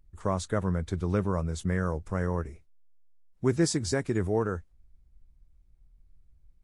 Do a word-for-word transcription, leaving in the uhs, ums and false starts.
across government to deliver on this mayoral priority. With this executive order,